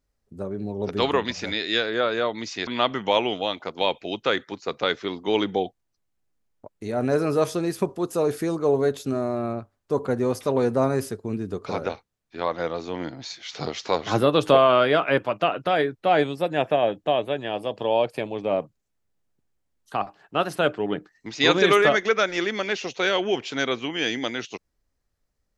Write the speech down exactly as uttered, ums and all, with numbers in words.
da bi moglo biti. Dobro, mislim, ja, ja, ja mislim, nabi balun vanka dva puta i puca taj field goal i bok. Ja ne znam zašto nismo pucali field goal već na to kad je ostalo jedanaest sekundi do kraja. Pa da, ja ne razumijem, mislim, šta, šta, šta. A zato što, ja, e pa taj, taj, taj zadnja, ta, ta zadnja zapravo akcija možda... Ha, znate šta je problem? Mislim, problem ja cijelo vrijeme šta... gledam, je li ima nešto što ja uopće ne razumijem, ima nešto